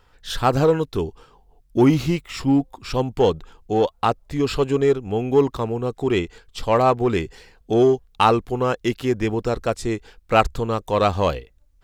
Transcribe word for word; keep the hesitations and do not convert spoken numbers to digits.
সাধারণত ঐহিক সুখ সম্পদ ও আত্মীয়স্বজনের মঙ্গল কামনা করে ছড়া বলে ও আলপনা এঁকে দেবতার কাছে প্রার্থনা করা হয়